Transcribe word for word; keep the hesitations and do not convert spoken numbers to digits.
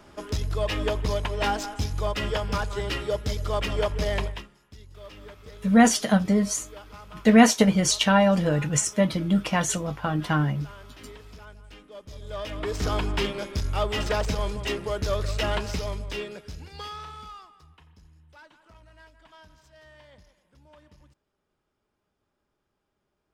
Pick up your cutlass, pick up your machete, you pick up your pen. The rest of this, the rest of his childhood was spent in Newcastle upon Tyne.